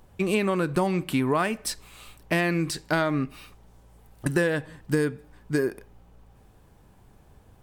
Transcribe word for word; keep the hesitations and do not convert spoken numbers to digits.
in on a donkey, right? And um, the the the